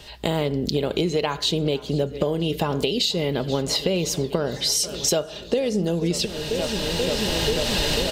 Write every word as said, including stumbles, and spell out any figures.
And, you know, is it actually making the bony foundation of one's face worse? So there is no research.